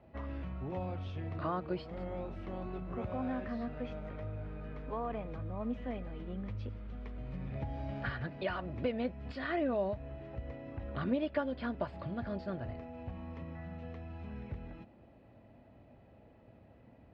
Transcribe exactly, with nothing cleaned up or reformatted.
科学室。ここが科学室。ウォーレンの脳みそへの入り口。やっべ、めっちゃあるよ。アメリカのキャンパスこんな感じなんだね。